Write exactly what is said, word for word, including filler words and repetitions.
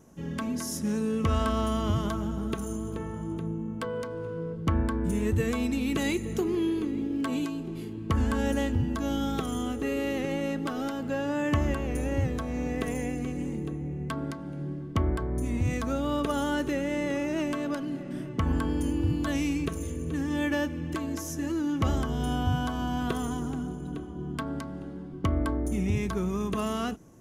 செல்வா எதை நினைத்தும் நீ கலங்காதே மகளே ஏகோவா தேவன் உன்னை நடத்தி செல்வா ஏகோவா